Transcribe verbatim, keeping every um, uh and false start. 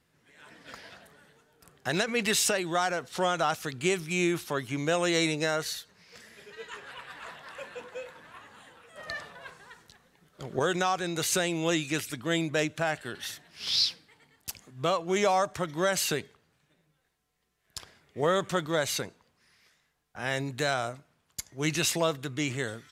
And let me just say right up front, I forgive you for humiliating us. We're not in the same league as the Green Bay Packers, but we are progressing. We're progressing. And uh, we just love to be here.